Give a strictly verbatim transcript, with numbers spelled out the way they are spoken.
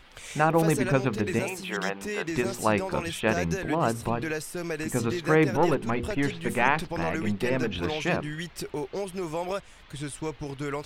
Not only because of the danger and the dislike of shedding blood, but because a stray bullet might pierce the gas bag and damage the ship.